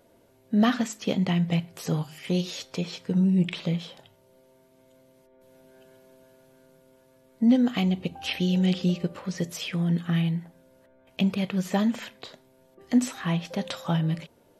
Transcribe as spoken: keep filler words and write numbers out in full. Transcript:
Mach es dir in deinem Bett so richtig gemütlich. Nimm eine bequeme Liegeposition ein, in der du sanft ins Reich der Träume